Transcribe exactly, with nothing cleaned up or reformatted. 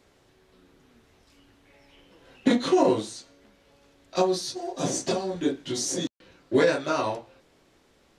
Because I was so astounded to see where now